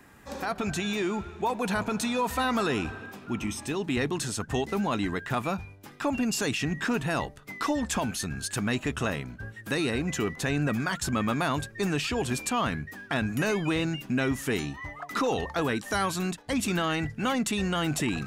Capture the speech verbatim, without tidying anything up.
Happened to you, what would happen to your family? Would you still be able to support them while you recover? Compensation could help. Call Thompson's to make a claim. They aim to obtain the maximum amount in the shortest time. And no win, no fee. Call oh eight thousand, eighty-nine, nineteen nineteen.